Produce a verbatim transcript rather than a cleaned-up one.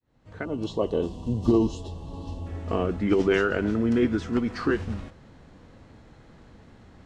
Kind of just like a ghost uh, deal there, and then we made this really trick